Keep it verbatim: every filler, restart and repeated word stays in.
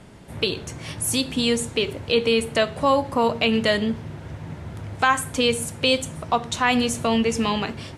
speed. C P U speed. It is the quote-unquote and the fastest speed of Chinese phone this moment.